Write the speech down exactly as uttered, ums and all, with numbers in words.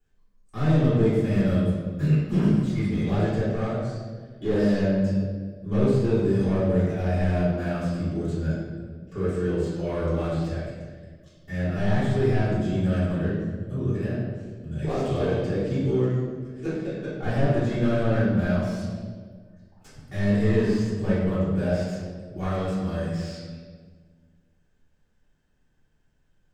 I am a big fan of, excuse me, Logitech products. Yes. And most of the hardware that I have, mouse, keyboards, and peripherals are Logitech. And I actually have the G nine hundred. Oh, look at that. Nice Logitech, Logitech keyboard. I have the G nine hundred mouse, and it is like one of the best wireless mice